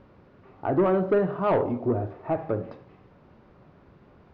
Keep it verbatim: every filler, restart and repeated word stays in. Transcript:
I don't understand how it could have happened.